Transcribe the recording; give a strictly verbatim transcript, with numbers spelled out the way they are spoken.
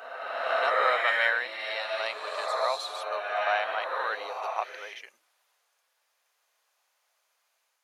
A number of Amerindian languages are also spoken by a minority of the population.